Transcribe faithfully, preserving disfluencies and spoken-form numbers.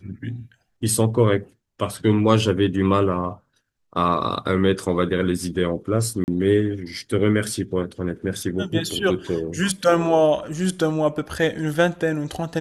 Ils sont corrects parce que moi, j'avais du mal à, à, à mettre, on va dire, les idées en place, mais je te remercie pour être honnête. Merci beaucoup Bien pour sûr, toute, euh, juste un mois, juste un mois à peu près, une vingtaine, une trentaine